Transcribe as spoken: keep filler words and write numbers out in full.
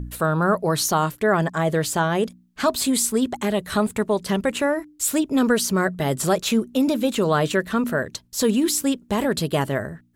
Firmer or softer on either side? Helps you sleep at a comfortable temperature? Sleep Number smart beds let you individualize your comfort, so you sleep better together.